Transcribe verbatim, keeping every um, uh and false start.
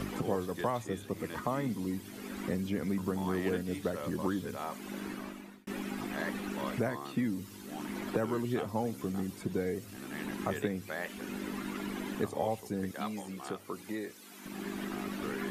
part of the process, but to kindly and gently bring your awareness back to your breathing. That cue, that really hit home for me today. I think it's often easy to forget